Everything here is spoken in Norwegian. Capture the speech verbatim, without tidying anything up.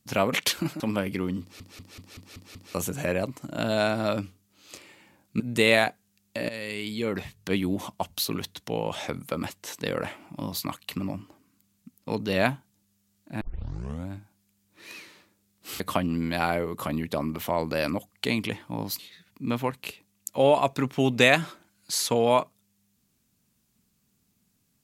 travelt, som er grunnen til å sitte her igjen. Det hjelper jo absolutt på høvet mitt, det gjør det, å snakke med noen. Og det jeg kan, jeg kan jo ikke anbefale det nok, egentlig, med folk. Og apropos det, så